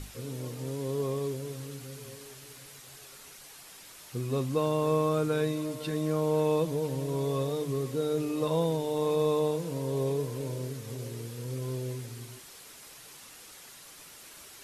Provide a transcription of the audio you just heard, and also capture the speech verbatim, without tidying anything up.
صلى الله عليك يا عبد الله